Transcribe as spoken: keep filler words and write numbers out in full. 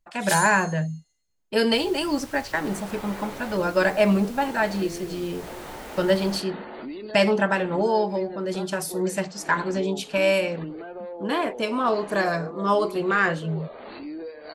quebrada. Eu nem, nem uso praticamente, só fico no computador. Agora, é muito verdade isso de quando a gente pega um trabalho novo ou quando a gente assume certos cargos, a gente quer, né, ter uma outra, uma outra imagem.